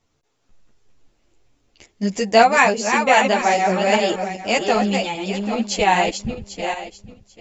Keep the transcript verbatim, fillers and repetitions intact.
Ну ты давай у себя давай говори, это у меня не включай.